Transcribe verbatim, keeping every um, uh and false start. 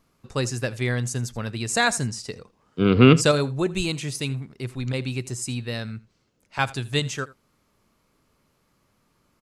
places that Viren sends one of the assassins to. Mm-hmm. So it would be interesting if we maybe get to see them have to venture